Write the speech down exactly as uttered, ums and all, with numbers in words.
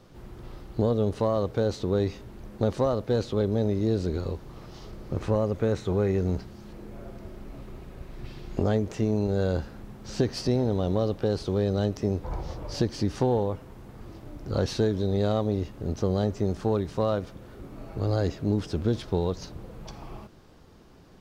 Mother and father passed away. My father passed away many years ago. My father passed away in nineteen sixteen, and my mother passed away in nineteen sixty-four. I served in the Army until nineteen forty-five when I moved to Bridgeport.